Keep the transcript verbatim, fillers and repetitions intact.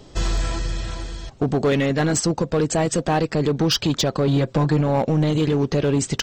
U Bugojnu je danas ukop policajca Tarika Ljubuškića koji je poginuo u nedjelju u terorističkom